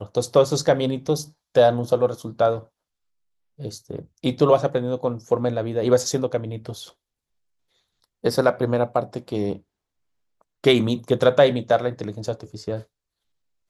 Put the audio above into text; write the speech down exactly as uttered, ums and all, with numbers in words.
Entonces, todos esos caminitos te dan un solo resultado. Este, y tú lo vas aprendiendo conforme en la vida y vas haciendo caminitos. Esa es la primera parte que, que, imi- que trata de imitar la inteligencia artificial.